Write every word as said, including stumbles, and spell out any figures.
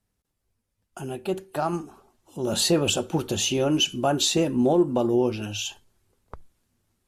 En aquest camp les seves aportacions van ser molt valuoses.